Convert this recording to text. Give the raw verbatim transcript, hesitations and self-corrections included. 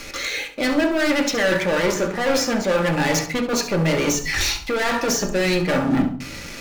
In liberated territories, the partisans organized people's committees to act as civilian government.